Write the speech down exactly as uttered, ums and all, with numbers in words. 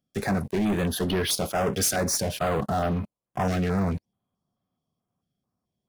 to kind of breathe and figure stuff out, decide stuff out um, all on your own.